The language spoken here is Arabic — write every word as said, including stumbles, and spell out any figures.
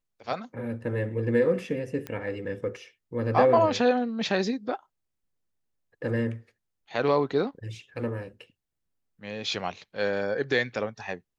اتفقنا؟ آه تمام، واللي ما يقولش هي صفر عادي، ما ياخدش ولا اه، ده ما ولا مش ده. هي... مش هيزيد بقى. تمام. حلو قوي كده. ماشي، انا معاك. ماشي يا معلم، آه ابدأ انت لو انت حابب.